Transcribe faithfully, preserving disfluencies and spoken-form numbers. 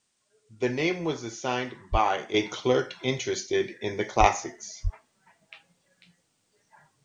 The name was assigned by a clerk interested in the classics.